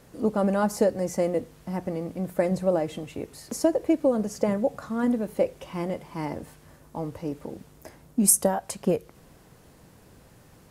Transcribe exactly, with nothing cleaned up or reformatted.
Look, I mean, I've certainly seen it happen in, in friends' relationships, so that people understand what kind of effect can it have on people. You start to get